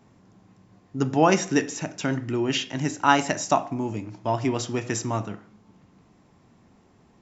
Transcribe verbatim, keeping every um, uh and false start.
The boy's lips had turned bluish and his eyes had stopped moving while he was with his mother.